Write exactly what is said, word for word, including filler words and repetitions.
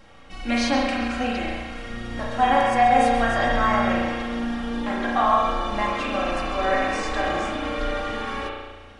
Mission completed. The planet Zetas was annihilated, and all mech droids were exterminated.